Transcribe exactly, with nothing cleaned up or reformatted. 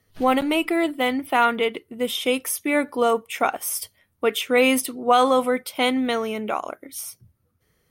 Wanamaker then founded the Shakespeare Globe Trust, which raised well over ten million dollars.